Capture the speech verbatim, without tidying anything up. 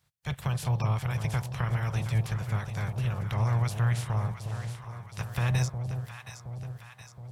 Bitcoin sold off, and I think that's primarily due to the fact that, you know, dollar was very strong. The Fed is